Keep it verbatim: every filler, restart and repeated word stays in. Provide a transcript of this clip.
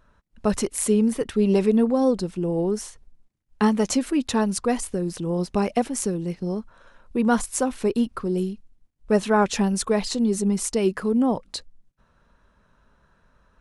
But it seems that we live in a world of laws, and that if we transgress those laws by ever so little, we must suffer equally, whether our transgression is a mistake or not.